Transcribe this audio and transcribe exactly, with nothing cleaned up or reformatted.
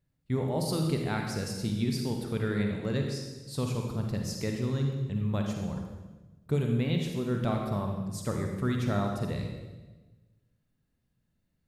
You will also get access to useful Twitter analytics, social content scheduling, and much more. Go to manage flitter dot com and start your free trial today.